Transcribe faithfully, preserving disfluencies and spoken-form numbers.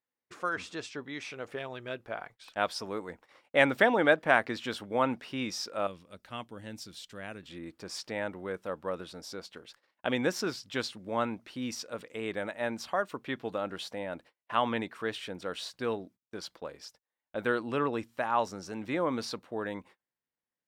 first distribution of Family Med Packs. Absolutely. And the Family Med Pack is just one piece of a comprehensive strategy to stand with our brothers and sisters. I mean, this is just one piece of aid, and, and it's hard for people to understand how many Christians are still displaced. Uh, there are literally thousands, and V O M is supporting